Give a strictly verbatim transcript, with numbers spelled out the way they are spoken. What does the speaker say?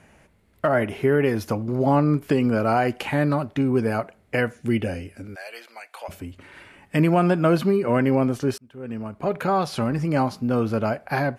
All right, here it is. The one thing that I cannot do without every day, and that is my coffee. Anyone that knows me or anyone that's listened to any of my podcasts or anything else knows that I